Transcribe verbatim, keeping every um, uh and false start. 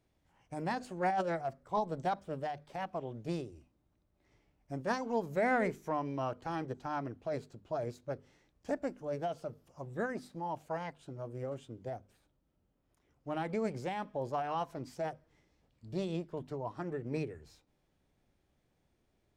And that's rather, I've called the depth of that capital D. And that will vary from uh, time to time and place to place, but typically that's a, a very small fraction of the ocean depth. When I do examples, I often set D equal to one hundred meters.